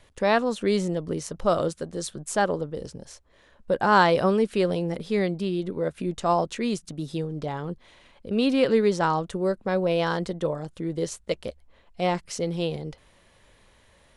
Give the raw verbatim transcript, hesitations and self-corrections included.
Traddles reasonably supposed that this would settle the business, but I, only feeling that here indeed were a few tall trees to be hewn down, immediately resolved to work my way on to Dora through this thicket, axe in hand.